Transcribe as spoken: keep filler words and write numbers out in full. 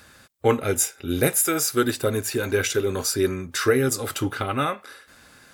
Und als letztes würde ich dann jetzt hier an der Stelle noch sehen Trails of Tucana.